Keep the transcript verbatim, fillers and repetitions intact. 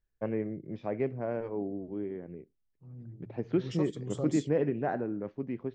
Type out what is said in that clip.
يعني مش عاجبها، ويعني بتحسوش وشفت المفروض المسلسل. يتنقل النقله اللي المفروض يخش